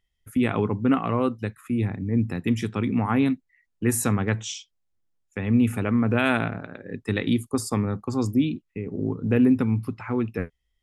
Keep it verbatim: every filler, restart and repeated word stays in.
فيها او ربنا اراد لك فيها ان انت هتمشي طريق معين لسه ما جاتش. فاهمني؟ فلما ده تلاقيه في قصة من القصص دي، وده اللي انت المفروض تحاول